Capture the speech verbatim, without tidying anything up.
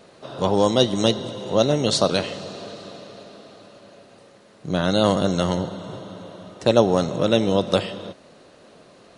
وهو مجمج ولم يصرح، معناه أنه تلون ولم يوضح.